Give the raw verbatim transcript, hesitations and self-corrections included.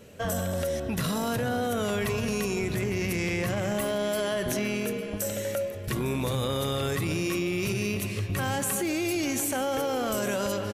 धरणी रे आजी तुमारी आशीषर